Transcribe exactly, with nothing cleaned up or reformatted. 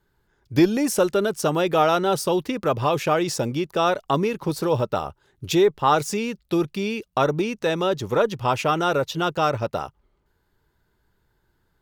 દિલ્હી સલ્તનત સમયગાળાના સૌથી પ્રભાવશાળી સંગીતકાર અમીર ખુસરો હતા, જે ફારસી, તુર્કી, અરબી તેમજ વ્રજ ભાષાના રચનાકાર હતા.